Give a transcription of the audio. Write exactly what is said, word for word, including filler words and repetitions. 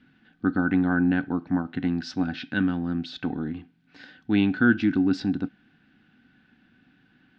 regarding our network marketing slash M L M story. We encourage you to listen to the